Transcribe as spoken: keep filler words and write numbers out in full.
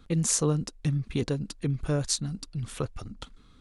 insolent, impudent, impertinent, and flippant.